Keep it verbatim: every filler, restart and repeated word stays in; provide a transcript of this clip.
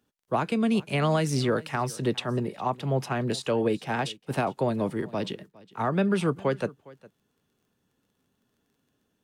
Rocket Money analyzes your accounts to determine the optimal time to stow away cash without going over your budget. Our members report that